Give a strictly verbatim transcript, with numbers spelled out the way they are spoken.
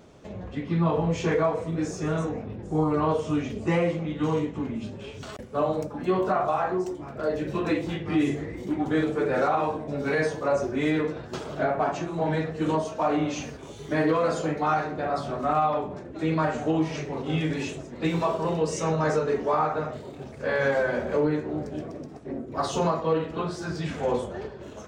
de que nós vamos chegar ao fim desse ano com os nossos dez milhões de turistas. Então, e o trabalho de toda a equipe do governo federal, do Congresso brasileiro, a partir do momento que o nosso país melhora a sua imagem internacional, tem mais voos disponíveis, tem uma promoção mais adequada, é, é o, o, a somatória de todos esses esforços.